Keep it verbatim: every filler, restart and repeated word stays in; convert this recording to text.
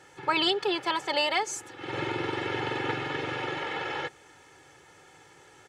Marlene, can you tell us the latest?